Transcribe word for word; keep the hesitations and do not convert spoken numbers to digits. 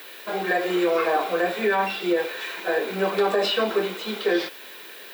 Vous l'avez, on l'a, on l'a vu, hein, qui est euh, une orientation politique.